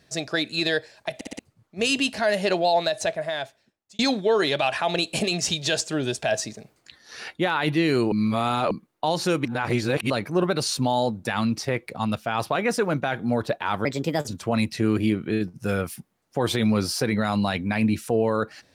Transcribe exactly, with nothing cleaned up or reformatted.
isn't great either. I think maybe kind of hit a wall in that second half. Do you worry about how many innings he just threw this past season? Yeah, I do. Uh, also, he's like a little bit of small downtick on the fastball. I guess it went back more to average. In two thousand twenty-two, he the four seam was sitting around like ninety-four.